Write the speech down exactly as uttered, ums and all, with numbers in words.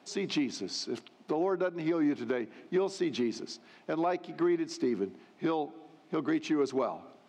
See Jesus. If the Lord doesn't heal you today, you'll see Jesus. And like he greeted Stephen, he'll, he'll greet you as well.